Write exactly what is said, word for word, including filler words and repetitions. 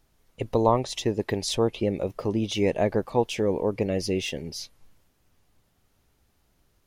It belongs to the consortium of collegiate agricultural organizations.